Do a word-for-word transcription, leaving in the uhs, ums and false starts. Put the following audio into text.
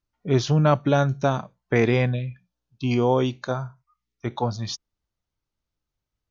Es una planta perenne, dioica, de consistencia